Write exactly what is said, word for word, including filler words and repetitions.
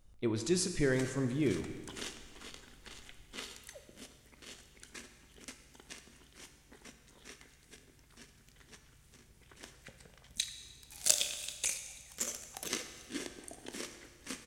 It was disappearing from view.